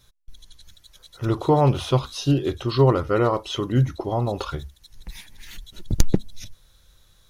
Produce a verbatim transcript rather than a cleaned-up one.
Le courant de sortie est toujours la valeur absolue du courant d'entrée.